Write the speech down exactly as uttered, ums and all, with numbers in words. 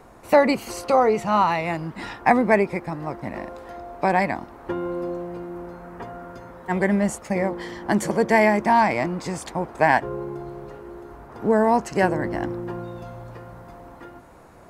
thirty stories high and everybody could come look at it, but I don't. I'm gonna miss Cleo until the day I die and just hope that we're all together again.